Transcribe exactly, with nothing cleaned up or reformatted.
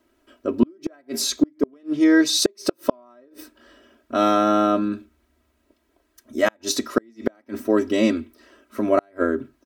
The Blue Jackets squeaked the win here, six to five. Um, yeah, just a crazy back and forth game from what I heard.